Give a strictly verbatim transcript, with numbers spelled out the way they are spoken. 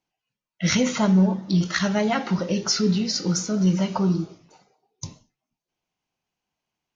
Récemment, il travailla pour Exodus au sein des Acolytes.